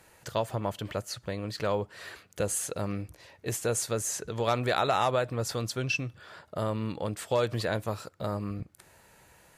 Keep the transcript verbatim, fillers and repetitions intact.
drauf haben, auf den Platz zu bringen. Und ich glaube, das ähm, ist das, was woran wir alle arbeiten, was wir uns wünschen. Ähm, und freut mich einfach, ähm,